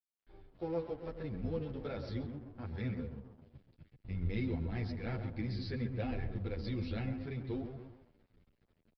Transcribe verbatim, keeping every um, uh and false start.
coloca o patrimônio do Brasil à venda. Em meio à mais grave crise sanitária que o Brasil já enfrentou,